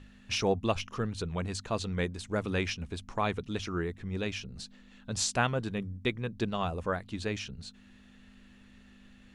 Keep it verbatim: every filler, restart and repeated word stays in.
Shaw blushed crimson when his cousin made this revelation of his private literary accumulations, and stammered an indignant denial of her accusations.